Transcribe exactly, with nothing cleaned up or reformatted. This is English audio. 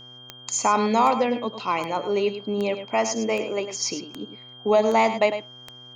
Some northern Otaina lived near present-day Lake City, who were led by